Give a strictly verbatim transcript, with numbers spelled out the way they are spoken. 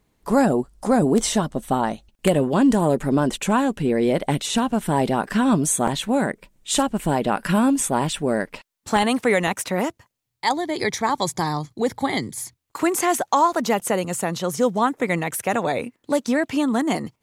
Grow, grow with Shopify. Get a one dollar per month trial period at shopify.com slash work. Shopify.com slash work. Planning for your next trip? Elevate your travel style with Quince. Quince has all the jet-setting essentials you'll want for your next getaway, like European linen,